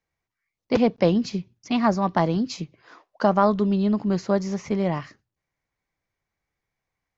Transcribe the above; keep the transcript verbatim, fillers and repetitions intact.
De repente, sem razão aparente, o cavalo do menino começou a desacelerar.